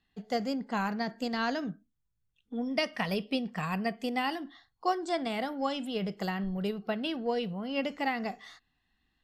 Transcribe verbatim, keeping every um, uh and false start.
வைத்ததின் காரணத்தினாலும் உண்ட களைப்பின் காரணத்தினாலும் கொஞ்ச நேரம் ஓய்வு எடுக்கலான்னு முடிவு பண்ணி ஓய்வும் எடுக்கிறாங்க.